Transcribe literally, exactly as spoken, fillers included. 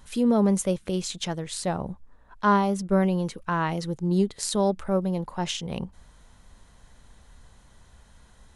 A few moments they faced each other so, eyes burning into eyes with mute soul probing and questioning.